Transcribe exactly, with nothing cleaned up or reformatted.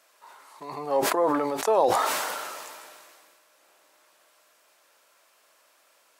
No problem at all.